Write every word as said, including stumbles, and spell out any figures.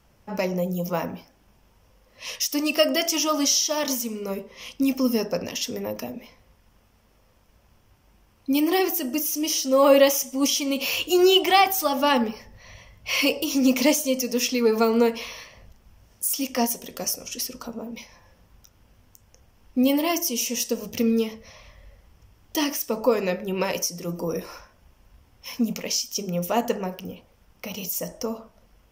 больна не вами, что никогда тяжелый шар земной не плывет под нашими ногами. Мне нравится быть смешной, распущенной и не играть словами, и не краснеть удушливой волной, слегка соприкоснувшись рукавами. Мне нравится еще, что вы при мне так спокойно обнимаете другую. Не просите мне в адом огне гореть за то,